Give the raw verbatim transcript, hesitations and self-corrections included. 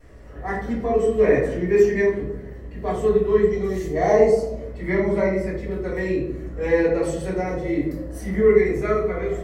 Aqui para o Sudoeste, um investimento que passou de dois milhões de reais. Tivemos a iniciativa também é, da sociedade civil organizada, para ver